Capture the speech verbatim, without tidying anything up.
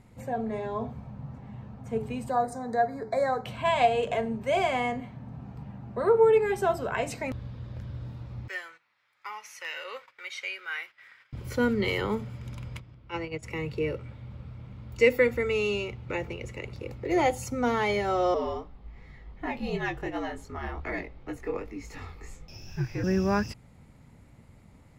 thumbnail. Take these dogs on a W A L K, and then we're rewarding ourselves with ice cream. Boom. Also, let me show you my thumbnail. I think it's kind of cute. Different for me, but I think it's kind of cute. Look at that smile. How can you not click on that smile? All right, let's go with these dogs. Okay, we walked